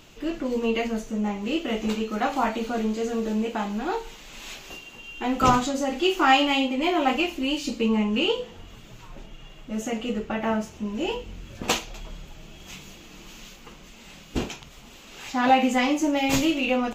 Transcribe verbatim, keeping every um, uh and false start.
Two metres వస్తుందండి. ప్రతిదీ కూడా ఫార్టీ ఫోర్ ఇంచెస్ ఉంటుంది పన్ను. అండ్ కాస్ట్ వచ్చేసరికి ఫైవ్ నైన్టీ నైన్ అలాగే ఫ్రీ షిప్పింగ్ అండి. వచ్చేసరికి దుపట్టా వస్తుంది. చాలా డిజైన్స్ ఉన్నాయండి. వీడియో